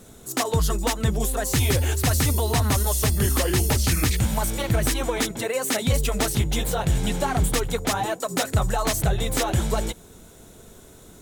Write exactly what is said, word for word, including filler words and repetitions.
Положен главный вуз России. Спасибо, Ломоносов Михаил Васильевич. В Москве красиво и интересно, есть чем восхититься. Недаром стольких поэтов вдохновляла столица. Влади...